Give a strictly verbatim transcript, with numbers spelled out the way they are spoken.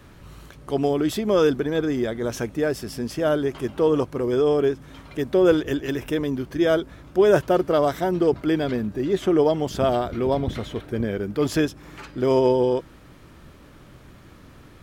Como lo hicimos desde el primer día, que las actividades esenciales, que todos los proveedores, que todo el, el, el esquema industrial pueda estar trabajando plenamente, y eso lo vamos a, lo vamos a sostener. Entonces, lo...